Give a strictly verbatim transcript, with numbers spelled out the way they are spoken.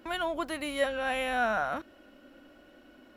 ไม่รู้กูจะดียังไงอ่ะ